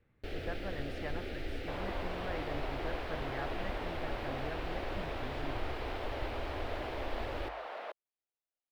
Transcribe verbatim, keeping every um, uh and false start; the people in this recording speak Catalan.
Identitat valenciana flexible és una identitat permeable, intercanviable i inclusiva.